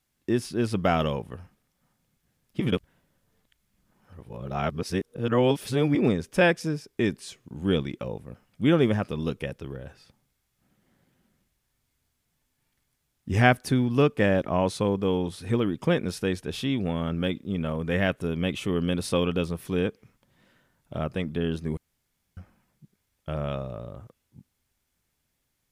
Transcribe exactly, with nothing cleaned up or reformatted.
it's it's about over. Even if what I said, soon we wins Texas, it's really over. We don't even have to look at the rest. You have to look at also those Hillary Clinton states that she won. Make you know they have to make sure Minnesota doesn't flip. Uh, I think there's New. Uh,